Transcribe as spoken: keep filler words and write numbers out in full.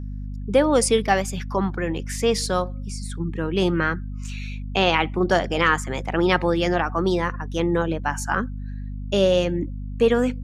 Debo decir que a veces compro en exceso, y ese es un problema, eh, al punto de que nada, se me termina pudriendo la comida, a quien no le pasa. Eh, pero después